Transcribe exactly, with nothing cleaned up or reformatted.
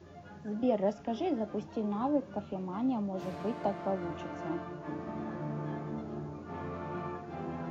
Сбер, расскажи, запусти навык кофемания, может быть так получится.